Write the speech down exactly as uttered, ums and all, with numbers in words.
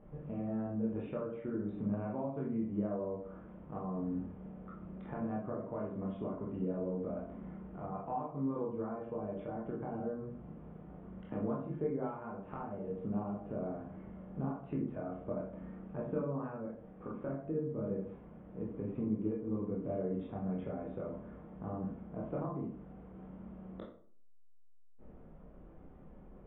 and the chartreuse, and then I've also used yellow. Um, haven't had probably quite as much luck with the yellow, but uh, awesome little dry fly attractor pattern. And once you figure out how to tie it, it's not uh, not too tough. But I still don't have it perfected, but it's it, they seem to get a little bit better each time I try. So um, that's the Humpy.